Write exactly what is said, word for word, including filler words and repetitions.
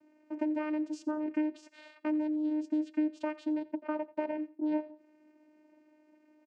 Broken down into smaller groups, and then use these groups to actually make the product better. Yeah.